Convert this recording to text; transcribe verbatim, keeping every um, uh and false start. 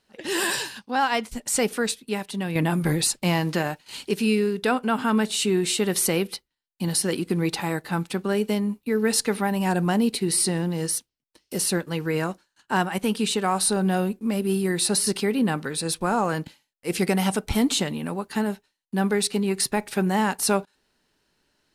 Well, I'd th- say first you have to know your numbers. And uh, if you don't know how much you should have saved, you know, so that you can retire comfortably, then your risk of running out of money too soon is is certainly real. Um, I think you should also know maybe your Social Security numbers as well. And if you're going to have a pension, you know, what kind of numbers can you expect from that? So